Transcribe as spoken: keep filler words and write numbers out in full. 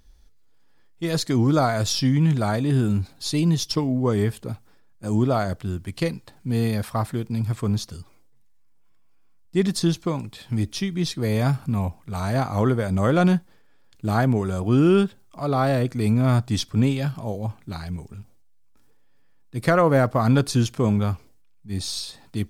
Her skal udlejer syne lejligheden senest to uger efter, at udlejer er blevet bekendt med, at fraflytning har fundet sted. Dette tidspunkt vil typisk være, når lejer afleverer nøglerne, lejemålet er ryddet, og lejer ikke længere disponerer over lejemålet. Det kan dog være på andre tidspunkter, hvis det